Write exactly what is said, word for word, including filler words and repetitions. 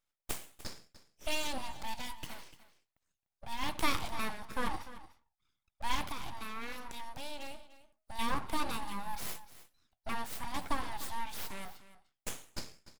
Saya baraka, baraka ina mkono, baraka ina rangi mbili, nyeupe na nyeusi, na mfuniko mzuri sana.